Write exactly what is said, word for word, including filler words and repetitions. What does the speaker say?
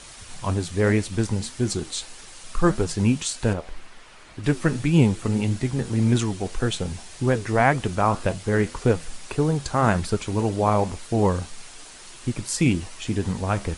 on his various business visits, purpose in each step, a different being from the indignantly miserable person who had dragged about that very cliff, killing time such a little while before. He could see she didn't like it.